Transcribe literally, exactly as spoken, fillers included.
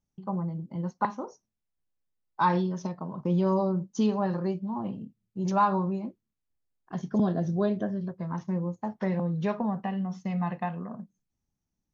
como en, el, en los pasos, ahí, o sea, como que yo sigo el ritmo y, y lo hago bien. Así como las vueltas es lo que más me gusta, pero yo como tal no sé marcarlo.